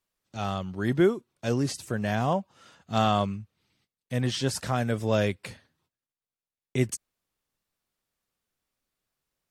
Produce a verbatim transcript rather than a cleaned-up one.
um, reboot, at least for now. Um, and it's just kind of like it's